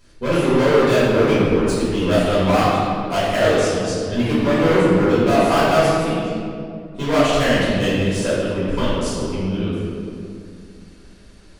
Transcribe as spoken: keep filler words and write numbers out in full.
What if the lower deck working ports could be left unlocked, like Harley says, and you could plunge overboard at about five thousand feet? He watched Harrington make an acceptably pointless-looking move.